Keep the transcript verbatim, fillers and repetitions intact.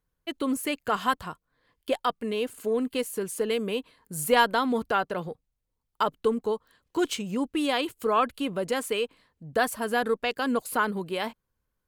میں نے تم سے کہا تھا کہ اپنے فون کے سلسلے میں زیادہ محتاط رہو۔ اب تم کو کچھ یو پی آئی فراڈ کی وجہ سے دس ہزار روپے کا نقصان ہو گیا ہے۔